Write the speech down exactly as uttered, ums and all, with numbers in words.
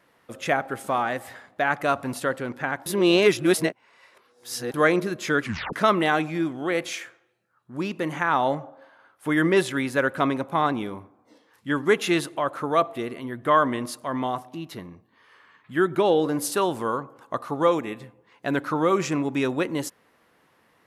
of chapter five, back up and start to unpack. Writing to the church, come now, you rich, weep and howl for your miseries that are coming upon you. Your riches are corrupted, and your garments are moth-eaten. Your gold and silver are corroded, and the corrosion will be a witness